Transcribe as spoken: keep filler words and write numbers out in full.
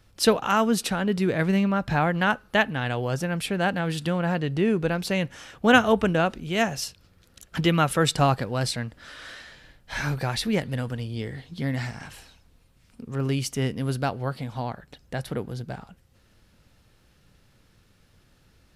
So I was trying to do everything in my power. Not that night I wasn't. I'm sure that night I was just doing what I had to do. But I'm saying when I opened up, yes, I did my first talk at Western. Oh, gosh, we hadn't been open a year, year and a half. Released it, and it was about working hard. That's what it was about.